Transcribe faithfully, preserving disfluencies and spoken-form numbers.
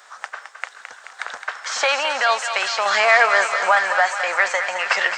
Shaving Bill's facial hair was one of the best favors I think it could have